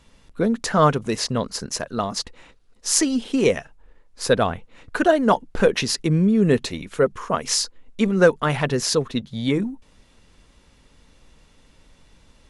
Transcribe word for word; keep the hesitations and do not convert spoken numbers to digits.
Growing tired of this nonsense at last, "See here," said I, "could I not purchase immunity for a price, even though I had assaulted you?"